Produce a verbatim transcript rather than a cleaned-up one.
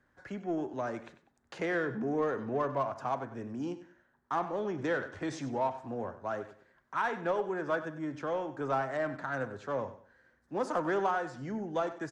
people like care more and more about a topic than me, I'm only there to piss you off more. Like, I know what it's like to be a troll because I am kind of a troll. Once I realize you like this